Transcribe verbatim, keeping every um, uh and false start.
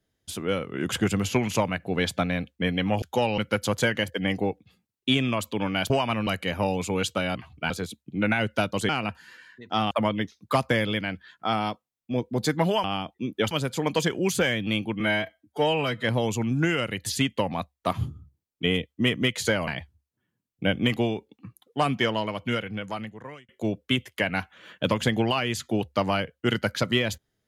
yksi kysymys sun somekuvista, niin, niin, niin Mokolla nyt, että sä oot selkeästi niin kuin innostunut näistä, huomannut oikein housuista ja nää, siis, ne näyttää tosi täällä. Tämä on niin kateellinen. Uh, Mutta mut sitten mä huomaan, jos mä sanoisin, että sulla on tosi usein niin kun ne kollegehousun nyörit sitomatta, niin mi, miksi se on näin? Ne niin kuin lantiolla olevat nyörit, ne vaan niin kuin roikkuu pitkänä, että onko se niin kuin laiskuutta vai yritätkö sä viestiä